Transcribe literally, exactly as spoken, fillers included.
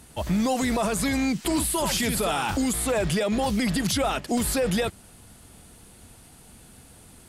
Новий магазин «Тусовщиця». Усе для модних дівчат, усе для